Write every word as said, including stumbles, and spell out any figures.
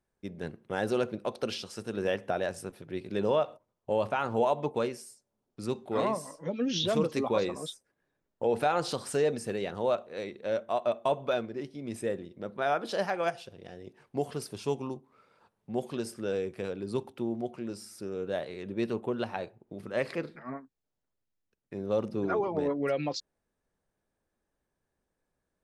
جدا. انا عايز اقول لك من اكتر الشخصيات اللي زعلت عليها اساسا في بريك، لان هو هو فعلا هو اب كويس، زوج اه، كويس، هو ملوش ذنب في وشرطي اللي حصل اصلا. كويس. هو فعلا شخصيه مثاليه يعني. هو آه، آه، آه، اب امريكي مثالي، ما ما بيعملش اي حاجه وحشه يعني، مخلص في شغله، مخلص ل- ك- لزوجته، مخلص ل- لبيته، كل حاجه، وفي الاخر اه، لا، برضه و- و- مات. ولما